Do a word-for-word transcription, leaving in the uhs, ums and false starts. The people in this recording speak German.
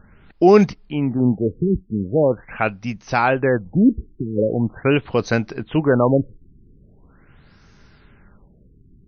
Und in den Geschichten selbst hat die Zahl der Diebstähle um zwölf Prozent zugenommen.